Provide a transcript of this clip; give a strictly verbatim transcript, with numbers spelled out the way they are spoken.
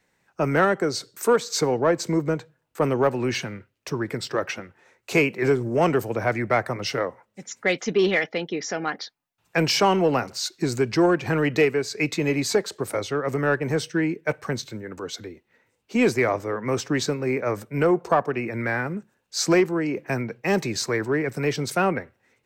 America's first civil rights movement from the Revolution to Reconstruction. Kate, it is wonderful to have you back on the show. It's great to be here. Thank you so much. And Sean Wilentz is the George Henry Davis eighteen eighty-six Professor of American History at Princeton University. He is the author, most recently, of No Property in Man, Slavery and Anti-Slavery at the Nation's Founding.